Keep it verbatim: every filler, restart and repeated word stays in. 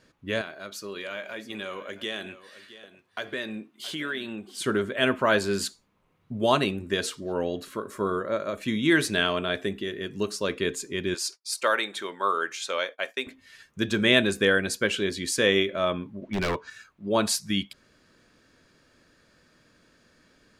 Yeah, absolutely. I, I, you know, again, I've been hearing sort of enterprises wanting this world for, for a, a few years now. And I think it, it looks like it's, it is starting to emerge. So I, I think the demand is there. And especially as you say, um, you know, once the